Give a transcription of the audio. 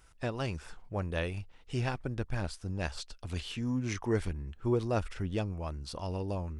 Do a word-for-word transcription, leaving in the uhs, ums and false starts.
At length, one day, he happened to pass the nest of a huge griffin who had left her young ones all alone.